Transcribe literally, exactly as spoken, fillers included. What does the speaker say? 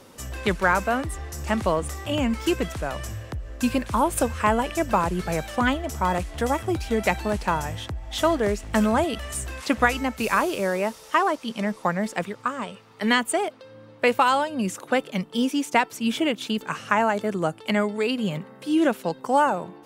your brow bones, temples, and Cupid's bow. You can also highlight your body by applying the product directly to your décolletage, shoulders, and legs. To brighten up the eye area, highlight the inner corners of your eye. And that's it! By following these quick and easy steps, you should achieve a highlighted look and a radiant, beautiful glow.